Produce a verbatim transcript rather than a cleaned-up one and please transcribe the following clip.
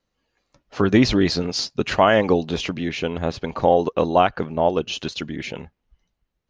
For these reasons, the triangle distribution has been called a lack-of-knowledge distribution.